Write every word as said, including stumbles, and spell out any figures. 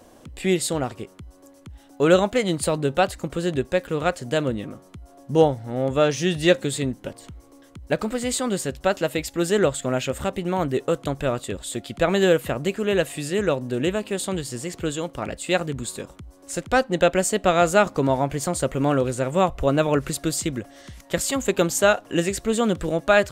Puis ils sont largués. On le remplit d'une sorte de pâte composée de perchlorate d'ammonium. Bon, on va juste dire que c'est une pâte. La composition de cette pâte la fait exploser lorsqu'on la chauffe rapidement à des hautes températures, ce qui permet de faire décoller la fusée lors de l'évacuation de ces explosions par la tuyère des boosters. Cette pâte n'est pas placée par hasard comme en remplissant simplement le réservoir pour en avoir le plus possible, car si on fait comme ça, les explosions ne pourront pas être